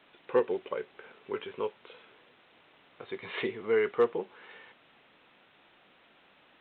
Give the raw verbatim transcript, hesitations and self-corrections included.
purple pipe, which is not, as you can see, very purple.